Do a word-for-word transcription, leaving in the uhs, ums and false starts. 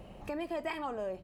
แกไม่เคยแจ้งเราเลย